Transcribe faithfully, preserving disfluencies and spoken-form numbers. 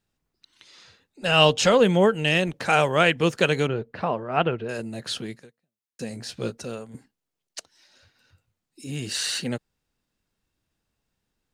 Now, Charlie Morton and Kyle Wright both got to go to Colorado to end next week. Things, but um, eesh, you know.